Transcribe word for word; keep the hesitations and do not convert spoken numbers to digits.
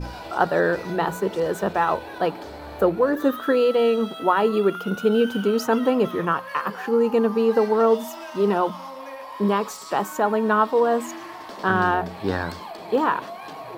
other messages about, like, the worth of creating, why you would continue to do something if you're not actually going to be the world's, you know, next best-selling novelist. Uh, yeah. Yeah.